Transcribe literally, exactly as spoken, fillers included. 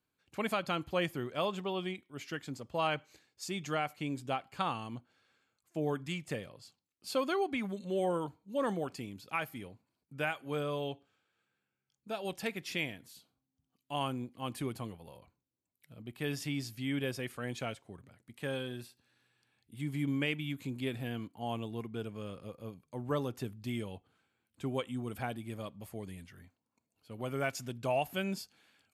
twenty-five time playthrough. Eligibility restrictions apply. See DraftKings dot com for details. So there will be more, one or more teams, I feel, that will that will take a chance on on Tua Tagovailoa uh, because he's viewed as a franchise quarterback. Because you view maybe you can get him on a little bit of a, a, a relative deal to what you would have had to give up before the injury. So whether that's the Dolphins